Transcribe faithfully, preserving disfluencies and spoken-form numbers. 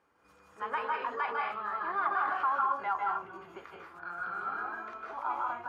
I like I like that. Yeah, I like how the belt will fit.